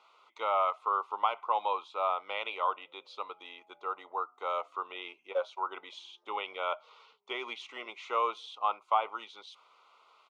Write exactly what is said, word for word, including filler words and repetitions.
Uh, for, for my promos, uh, Manny already did some of the, the dirty work uh, for me. Yes, we're going to be doing uh, daily streaming shows on Five Reasons